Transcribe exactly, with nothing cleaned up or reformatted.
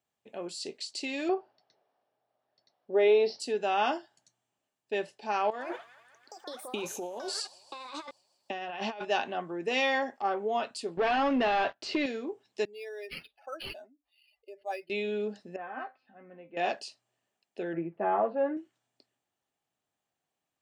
zero six two raised to the fifth power equals, equals. And I have that number there. I want to round that to the nearest person. If I do that, I'm going to get thirty thousand